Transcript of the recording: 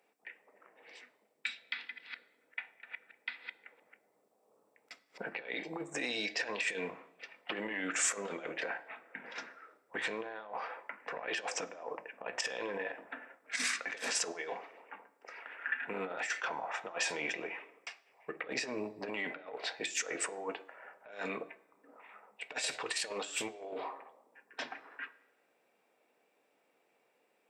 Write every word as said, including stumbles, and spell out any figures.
Okay, with the tension removed from the motor, we can now prise off the belt by turning it against the wheel, and then that should come off nice and easily. Replacing the new belt is straightforward. Um, it's best to put it on the small